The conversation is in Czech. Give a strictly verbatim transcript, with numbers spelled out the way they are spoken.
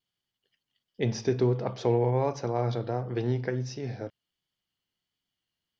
Institut absolvovala celá řada vynikajících her.